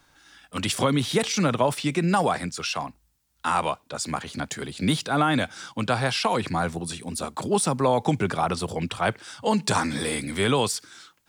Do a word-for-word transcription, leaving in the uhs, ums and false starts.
Und ich freue mich jetzt schon darauf, hier genauer hinzuschauen. Aber das mache ich natürlich nicht alleine und daher schaue ich mal, wo sich unser großer blauer Kumpel gerade so rumtreibt und dann legen wir los.